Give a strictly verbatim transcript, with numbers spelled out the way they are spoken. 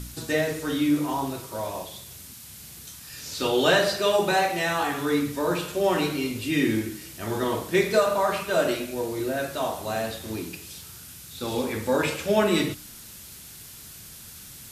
dead for you on the cross. So let's go back now and read verse twenty in Jude, and we're going to pick up our study where we left off last week. So in verse twenty